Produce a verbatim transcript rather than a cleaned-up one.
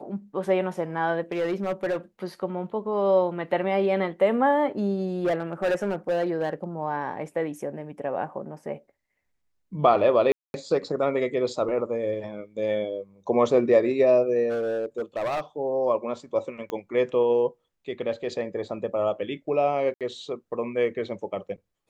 o sea, yo no sé nada de periodismo, pero pues como un poco meterme ahí en el tema y a lo mejor eso me puede ayudar como a esta edición de mi trabajo, no sé. Vale, vale. ¿Qué es exactamente qué quieres saber de, de cómo es el día a día de, del trabajo? ¿Alguna situación en concreto que creas que sea interesante para la película? ¿Qué es, por dónde quieres enfocarte?